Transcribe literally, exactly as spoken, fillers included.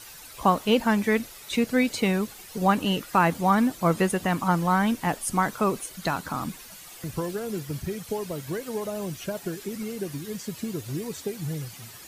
Call eight hundred, two three two, one eight five one or visit them online at smart coats dot com. The program has been paid for by Greater Rhode Island Chapter eighty-eight of the Institute of Real Estate Management.